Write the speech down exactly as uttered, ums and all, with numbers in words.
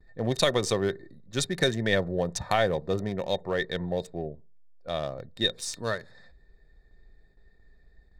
and we've talked about this over, just because you may have one title doesn't mean you operate in multiple uh, gifts. Right.